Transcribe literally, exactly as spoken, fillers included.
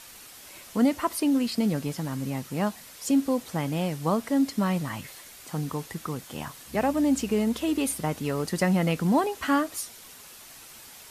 오늘 팝스 잉글리시는 여기에서 마무리하고요. Simple Plan의 Welcome to My Life 전곡 듣고 올게요. 여러분은 지금 케이비에스 라디오 조정현의 Good Morning Pops